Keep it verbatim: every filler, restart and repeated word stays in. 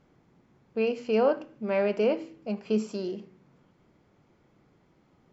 Rayfield Meredith and Krissy